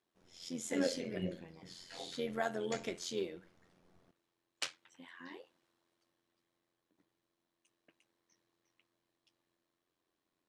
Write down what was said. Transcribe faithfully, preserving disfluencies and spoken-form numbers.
She says she would, she'd rather look at you. Say hi.